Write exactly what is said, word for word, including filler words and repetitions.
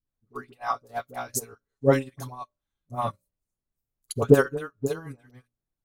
breaking out. They have guys that are ready to come up. Um, but they're they're they're in there, man.